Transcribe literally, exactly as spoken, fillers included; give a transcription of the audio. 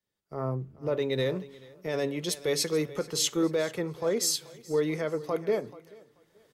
um, letting it in, and then you just basically put the screw back in place where you have it plugged in.